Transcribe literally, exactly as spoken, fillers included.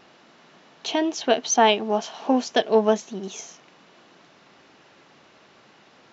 Chen's website was hosted overseas.